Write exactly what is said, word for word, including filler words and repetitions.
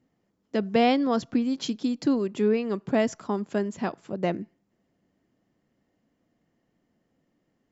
the band was pretty cheeky too during a press conference held for them